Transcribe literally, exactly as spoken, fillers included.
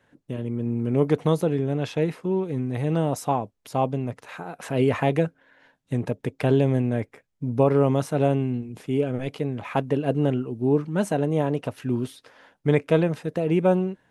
يعني من من وجهة نظري اللي انا شايفه ان هنا صعب صعب انك تحقق في اي حاجة. انت بتتكلم انك بره مثلا في اماكن الحد الادنى للاجور مثلا يعني كفلوس، بنتكلم في تقريبا